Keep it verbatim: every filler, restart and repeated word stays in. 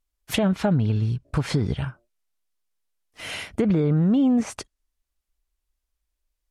för en familj på fyra. Det blir minst